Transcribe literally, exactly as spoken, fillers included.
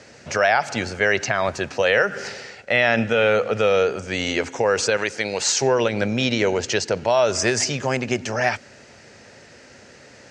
draft. He was a very talented player. And the, the, the, of course, everything was swirling. The media was just abuzz. Is he going to get drafted?